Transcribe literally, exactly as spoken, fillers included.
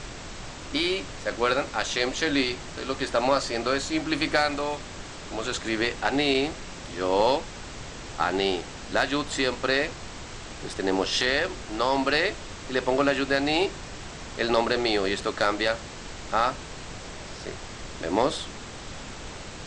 Y, ¿se acuerdan? Hashem Sheli. Entonces lo que estamos haciendo es simplificando. ¿Cómo se escribe? Ani, yo, Ani. La Yud siempre, pues tenemos Shem, nombre, y le pongo la Yud de Ani, el nombre mío, y esto cambia a, sí, ¿vemos?